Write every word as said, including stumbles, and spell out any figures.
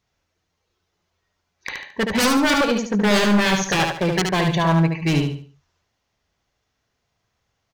The Pilgrim is the Bear mascot favored by John McVie.